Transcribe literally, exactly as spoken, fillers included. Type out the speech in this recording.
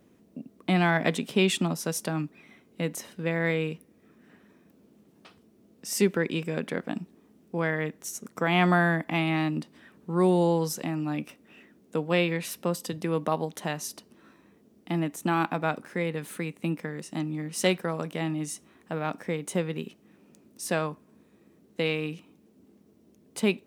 in our educational system, it's very super ego-driven, where it's grammar and rules and like the way you're supposed to do a bubble test. And it's not about creative free thinkers. And your sacral, again, is about creativity. So they take